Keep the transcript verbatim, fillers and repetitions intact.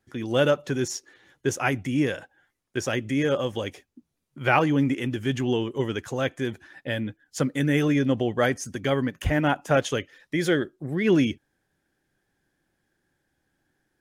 led up to this this idea, this idea of like valuing the individual over the collective and some inalienable rights that the government cannot touch. Like these are really